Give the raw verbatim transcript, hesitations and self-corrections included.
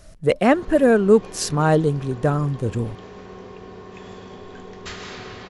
The emperor looked smilingly down the road.